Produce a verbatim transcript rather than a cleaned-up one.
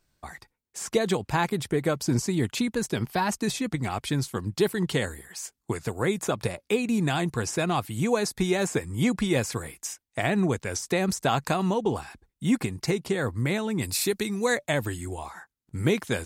Schedule package pickups and see your cheapest and fastest shipping options from different carriers, with rates up to eighty-nine percent off U S P S and U P S rates. And with the Stamps dot com mobile app, you can take care of mailing and shipping wherever you are. Make the